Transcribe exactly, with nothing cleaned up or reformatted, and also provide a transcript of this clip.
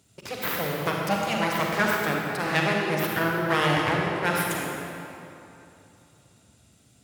It could seem that Dickie was accustomed to living his own way unquestioned.